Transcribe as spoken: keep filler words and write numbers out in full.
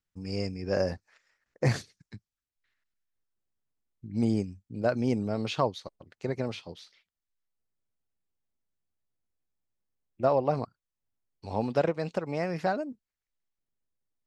ميامي بقى. مين؟ لا مين، ما مش هوصل. كده كده مش هوصل. لا والله ما, ما هو مدرب انتر ميامي فعلا.